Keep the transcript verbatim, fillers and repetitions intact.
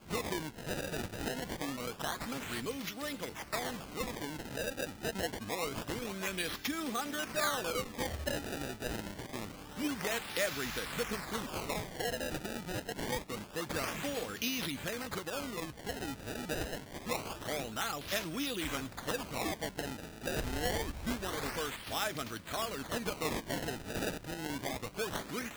Attachment removes wrinkles and more screen than this two hundred dollars. You get everything. The complete for just four easy payments of only. Call now and we'll even be one of the first five hundred callers and the first three